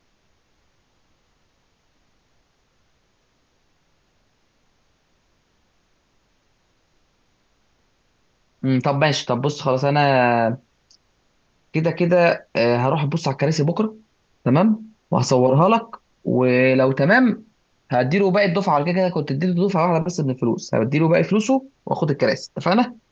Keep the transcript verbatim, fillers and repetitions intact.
مم، طب ماشي. طب بص خلاص، انا كده كده آه، هروح ابص على الكراسي بكره، تمام، وهصورها لك، ولو تمام هديله باقي الدفعه. على كده كده كنت اديته دفعه واحده بس من الفلوس، هديله باقي فلوسه واخد الكراسي. اتفقنا؟